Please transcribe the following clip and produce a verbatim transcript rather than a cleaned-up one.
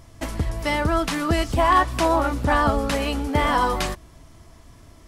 Feral druid cat form prowling now.